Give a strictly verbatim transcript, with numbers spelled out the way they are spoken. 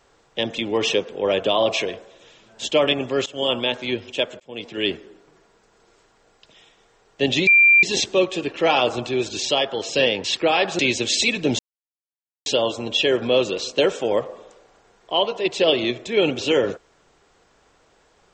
empty worship or idolatry. Starting in verse one, Matthew chapter twenty-three. Then Jesus spoke to the crowds and to his disciples, saying, Scribes and Pharisees have seated themselves in the chair of Moses. Therefore, all that they tell you, do and observe.